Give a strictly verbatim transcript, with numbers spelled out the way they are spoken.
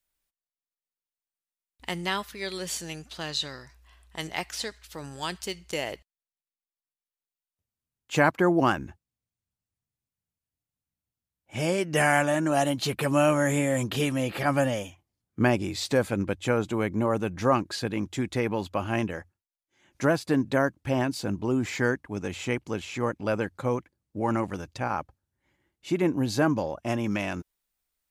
And now for your listening pleasure, an excerpt from Wanted Dead. Chapter one. Hey, darling, why don't you come over here and keep me company? Maggie stiffened but chose to ignore the drunk sitting two tables behind her. Dressed in dark pants and blue shirt with a shapeless short leather coat worn over the top, she didn't resemble any man